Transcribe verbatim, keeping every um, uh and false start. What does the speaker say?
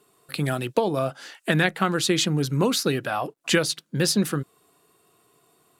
working on Ebola, and that conversation was mostly about just misinformation.